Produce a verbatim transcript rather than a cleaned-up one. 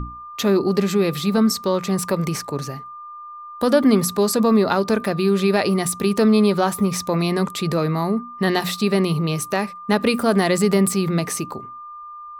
čo ju udržuje v živom spoločenskom diskurze. Podobným spôsobom ju autorka využíva i na sprítomnenie vlastných spomienok či dojmov na navštívených miestach, napríklad na rezidencii v Mexiku.